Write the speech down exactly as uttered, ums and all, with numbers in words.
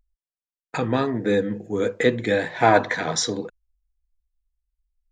Among them were Edgar Hardcastle